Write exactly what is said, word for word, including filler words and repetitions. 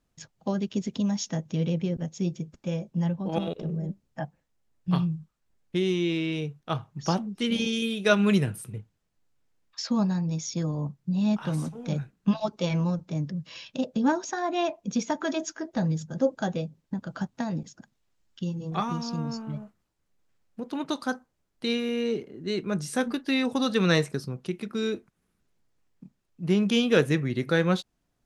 速攻で気づきましたっていうレビューがついてて、なるほどって思いました。うあ、ん。へえ、あ、バッテそうそう。リーが無理なんですね。そうなんですよ。ねえとあ、思って。そうなん。盲点、盲点と思って。え、岩尾さんあれ、自作で作ったんですか？どっかでなんか買ったんですか？ゲーミング ピーシー のそれ。ああ、もともと買って、で、まあ、自作というほどでもないですけど、その結局、電源以外は全部入れ替えました。